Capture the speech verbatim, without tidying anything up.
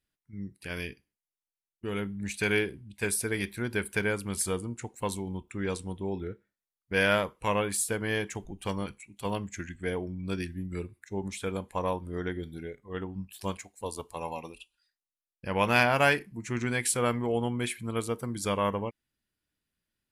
Yani böyle bir müşteri bir testere getiriyor, deftere yazması lazım. Çok fazla unuttuğu yazmada oluyor. Veya para istemeye çok utana, utanan bir çocuk veya umurunda değil, bilmiyorum. Çoğu müşteriden para almıyor, öyle gönderiyor. Öyle unutulan çok fazla para vardır. Ya bana her ay bu çocuğun ekstradan bir on on beş bin lira zaten bir zararı var.